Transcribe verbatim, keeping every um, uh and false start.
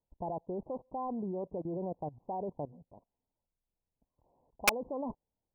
para que esos cambios te ayuden a alcanzar esa meta. ¿Cuáles son las